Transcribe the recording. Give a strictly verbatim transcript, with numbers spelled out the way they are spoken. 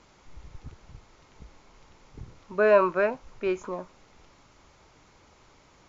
бмв песня